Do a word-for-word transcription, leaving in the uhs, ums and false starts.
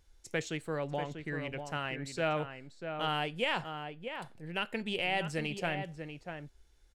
especially for a long especially period, a long of, time. period so, of time. So, uh, yeah, uh, yeah, there's not going to be ads anytime. Ads anytime.